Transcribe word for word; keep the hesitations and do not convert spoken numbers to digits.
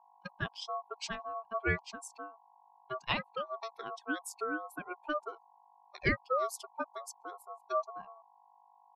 Action the trailer of Rochester, and after he began to write stories that repeated, the actor used to put those places into them.